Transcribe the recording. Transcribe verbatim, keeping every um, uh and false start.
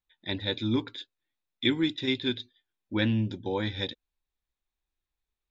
and had looked irritated when the boy had